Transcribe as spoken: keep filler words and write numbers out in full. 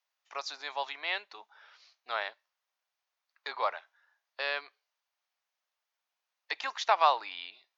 para o seu desenvolvimento, não é? Agora, um, aquilo que estava ali